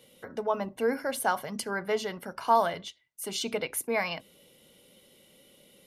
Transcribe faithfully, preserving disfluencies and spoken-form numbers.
The woman threw herself into revision for college so she could experience